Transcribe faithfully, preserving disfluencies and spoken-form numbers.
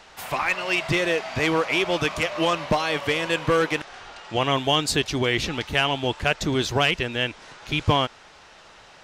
Finally did it. They were able to get one by Vandenberg. One-on-one situation. McCallum will cut to his right and then keep on.